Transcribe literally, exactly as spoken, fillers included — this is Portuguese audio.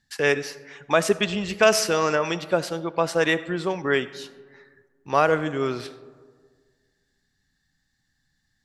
Séries. Mas você pediu indicação, né? Uma indicação que eu passaria é Prison Break. Maravilhoso.